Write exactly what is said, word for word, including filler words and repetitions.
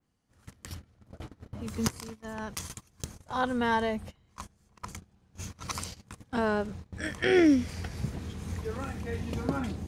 You can see that it's automatic. Um, You're running, Casey, you're running.